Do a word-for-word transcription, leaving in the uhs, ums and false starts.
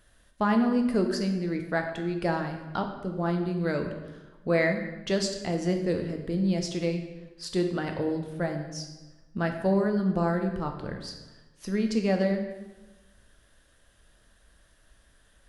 finally coaxing the refractory Guy up the winding road, where, just as if it had been yesterday, stood my old friends, my four Lombardy poplars, three together,